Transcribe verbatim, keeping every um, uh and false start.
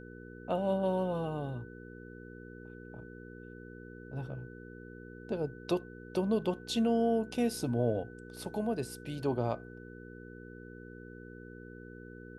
ああ。あ、だから、だからど、どの、どっちのケースも、そこまでスピードが